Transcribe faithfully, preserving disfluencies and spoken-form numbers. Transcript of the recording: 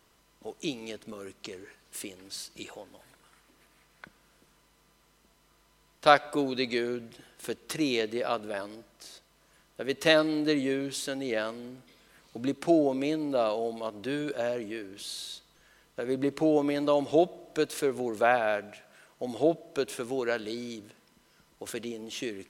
och inget mörker finns i honom. Tack gode Gud för tredje advent, där vi tänder ljusen igen och blir påminda om att du är ljus. Där vi blir påminda om hoppet för vår värld, om hoppet för våra liv och för din kyrka.